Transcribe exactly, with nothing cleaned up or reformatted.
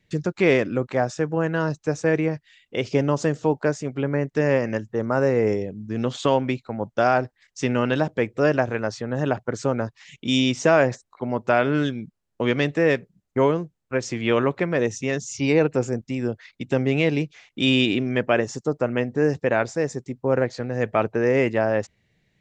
Siento que lo que hace buena esta serie es que no se enfoca simplemente en el tema de, de unos zombies como tal, sino en el aspecto de las relaciones de las personas. Y, sabes, como tal, obviamente Joel recibió lo que merecía en cierto sentido, y también Ellie, y, y me parece totalmente de esperarse ese tipo de reacciones de parte de ella.